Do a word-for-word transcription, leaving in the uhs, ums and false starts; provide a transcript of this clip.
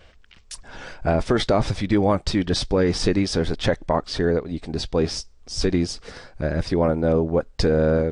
Uh, first off, if you do want to display cities, there's a checkbox here that you can display cities. Uh, if you want to know what uh,